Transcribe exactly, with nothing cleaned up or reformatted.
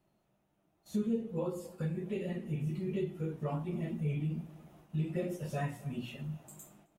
Surratt was convicted and executed for plotting and aiding Lincoln's assassination.